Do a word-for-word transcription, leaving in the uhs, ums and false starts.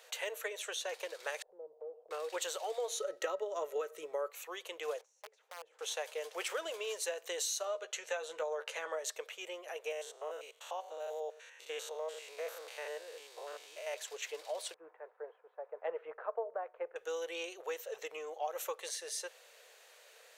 ten frames per second maximum burst mode, which is almost a double of what the Mark three can do at six frames per second, which really means that this sub two thousand dollar camera is competing against one of the top level D S L Rs you get from Canon, the one D X, which can also do ten frames per second. And if you couple that capability with the new autofocus system,